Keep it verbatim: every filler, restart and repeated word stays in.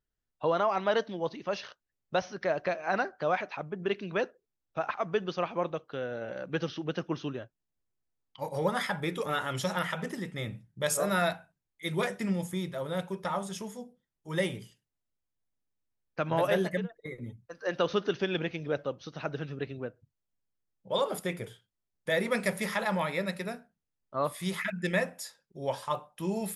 هو نوعا ما رتمه بطيء فشخ، بس ك... ك... انا كواحد حبيت بريكنج باد، فحبيت بصراحه برضك بيتر سو... بيتر كول سول يعني. هو هو انا حبيته، انا انا مش انا حبيت الاثنين، بس اه. انا الوقت المفيد او اللي انا كنت عاوز اشوفه قليل. طب ما ده, هو ده انت اللي كان كده، مضايقني. انت انت وصلت لفين لبريكنج باد؟ طب وصلت لحد فين في بريكنج باد؟ والله ما افتكر. تقريبا كان في حلقة معينة كده، اه. في حد مات وحطوه